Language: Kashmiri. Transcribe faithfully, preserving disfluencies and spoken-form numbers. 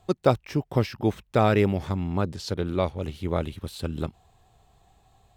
تتھ چھُ خۄش گُفتارے محمد صلی اللہ علیہ وسلم۔